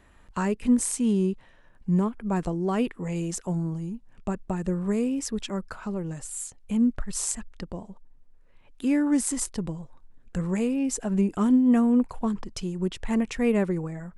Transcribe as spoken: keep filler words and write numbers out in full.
I can see not by the light rays only, but by the rays which are colorless, imperceptible, irresistible, the rays of the unknown quantity which penetrate everywhere,